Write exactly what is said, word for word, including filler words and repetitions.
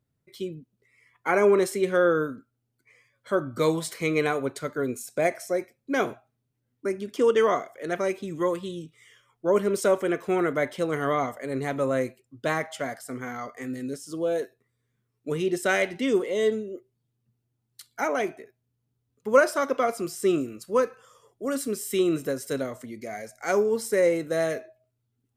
keep. I don't want to see her, her ghost hanging out with Tucker and Specs. Like no, like you killed her off, and I feel like he wrote he wrote himself in a corner by killing her off, and then had to like backtrack somehow, and then this is what what he decided to do, and I liked it. But let's talk about some scenes. What what are some scenes that stood out for you guys? I will say that